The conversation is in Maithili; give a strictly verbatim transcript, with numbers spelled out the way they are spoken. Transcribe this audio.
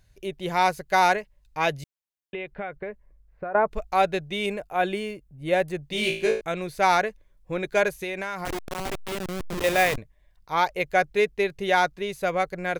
इतिहासकार आ जीवन लेखक शरफ अद-दीन अली यज़दीक अनुसार हुनकर सेना हरिद्वार के लूटि लेलनि आ एकत्रित तीर्थयात्री सभक नर्तकी